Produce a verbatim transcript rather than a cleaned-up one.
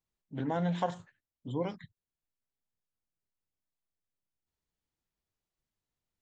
بالمعنى الحرفي. زورك.